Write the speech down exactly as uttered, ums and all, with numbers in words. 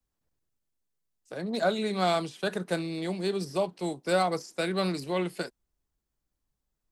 فاهمني، قال لي ما مش فاكر كان يوم إيه بالضبط وبتاع، بس تقريبًا الأسبوع اللي فات.